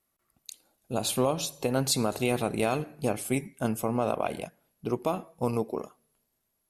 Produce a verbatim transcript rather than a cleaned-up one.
Les flors tenen simetria radial i el fruit en forma de baia, drupa o núcula.